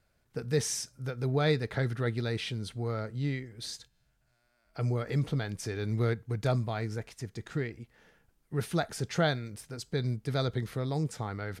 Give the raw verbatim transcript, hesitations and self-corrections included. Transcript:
that this that the way the COVID regulations were used and were implemented and were, were done by executive decree reflects a trend that's been developing for a long time over